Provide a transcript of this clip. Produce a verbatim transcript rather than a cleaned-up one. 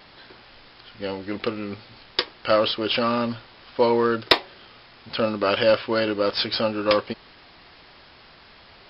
So again, we're going to put the power switch on, forward, turn about halfway to about six hundred R P M.